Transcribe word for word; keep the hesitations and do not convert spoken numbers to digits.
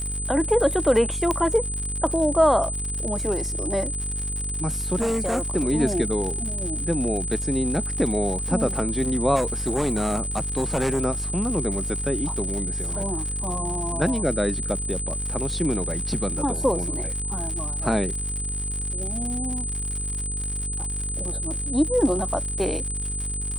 ある程度ちょっと歴史をかじった方が面白いですよね。まあそれがあってもいいですけど、うんうん、でも別になくてもただ単純にわあすごいな圧倒されるなそんなのでも絶対いいと思うんですよね。ああ何が大事かってやっぱ楽しむのが一番だと思うので、はいはいはい。えー、あでもその イーユー の中って